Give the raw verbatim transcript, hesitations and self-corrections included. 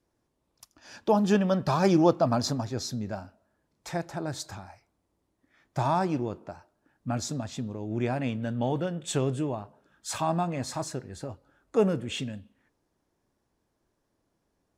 또한 주님은 다 이루었다 말씀하셨습니다. 테텔레스타이, 다 이루었다 말씀하심으로 우리 안에 있는 모든 저주와 사망의 사슬에서 끊어주시는